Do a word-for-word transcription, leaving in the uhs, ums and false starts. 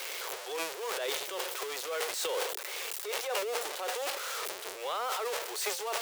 বন্ধুৰ দায়িত্বত থৈ যোৱাৰ পিছত এতিয়া মোৰ কোঠাটোত ধোঁৱা আৰু পচি যোৱা